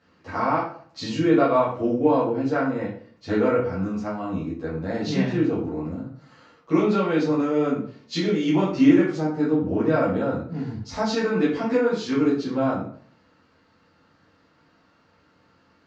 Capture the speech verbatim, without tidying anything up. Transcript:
다 지주에다가 보고하고 회장의 재가를 받는 상황이기 때문에 실질적으로는 예. 그런 점에서는 지금 이번 디엘에프 사태도 뭐냐 하면 음. 사실은 내 판결에서 지적을 했지만